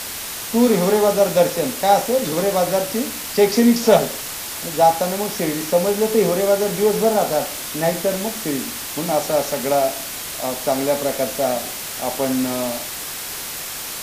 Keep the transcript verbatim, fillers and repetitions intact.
Tour Hiware बाजार दर्शन काय असतं, हिवरे बाजारची शैक्षणिक सहल. जाताना मग शिर्डी, समजलं तर हिवरे बाजार दिवसभर राहतात, नाहीतर मग शिर्डी. म्हणून असा सगळा चांगल्या प्रकारचा आपण